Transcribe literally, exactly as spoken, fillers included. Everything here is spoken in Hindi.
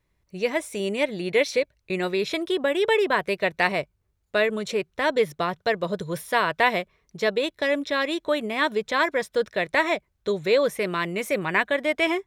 यह सीनियर लीडरशिप इनोवेशन की बड़ी बड़ी बातें करता है पर मुझे तब इस बात पर बहुत गुस्सा आता है जब एक कर्मचारी कोई नया विचार प्रस्तुत करता है तो वे उसे मानने से मना कर देते हैं।